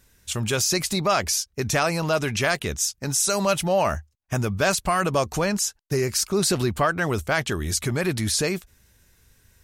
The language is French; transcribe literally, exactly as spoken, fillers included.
From just sixty bucks, Italian leather jackets, and so much more. And the best part about Quince, they exclusively partner with factories committed to safe